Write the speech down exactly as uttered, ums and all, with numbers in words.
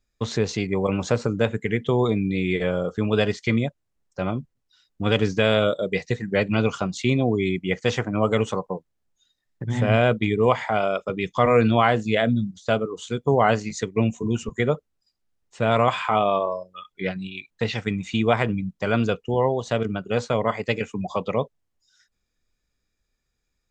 بص يا سيدي، هو المسلسل ده فكرته ان آه، في مدرس كيمياء. تمام. المدرس ده بيحتفل بعيد ميلاده الخمسين وبيكتشف ان هو جاله سرطان. تمام. فبيروح آه، فبيقرر ان هو عايز يأمن مستقبل اسرته وعايز يسيب لهم فلوس وكده. فراح آه، يعني اكتشف ان في واحد من التلامذه بتوعه ساب المدرسه وراح يتاجر في المخدرات.